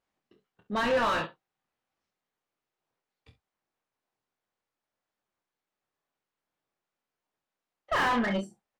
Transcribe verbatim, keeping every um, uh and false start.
maior, tá, mas